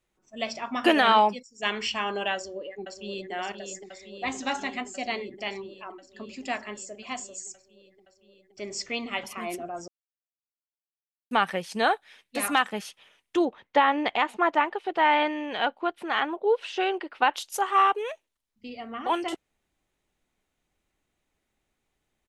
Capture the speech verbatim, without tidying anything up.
Vielleicht auch machen oder mit Genau. dir zusammenschauen oder so irgendwie, ne? Das, weißt du was, dann kannst du ja dein, dein ähm, Computer, kannst du, wie heißt es, den Screen halt Was meinst teilen du? oder so. Mache ich, ne? Das Ja, mache ich. Du, dann erstmal danke für deinen äh, kurzen Anruf. Schön gequatscht zu haben. wie immer. Und